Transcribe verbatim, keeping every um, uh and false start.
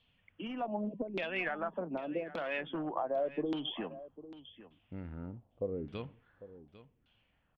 y la municipalidad de Irala Fernández a través de su área de producción. Uh-huh. Correcto. Correcto.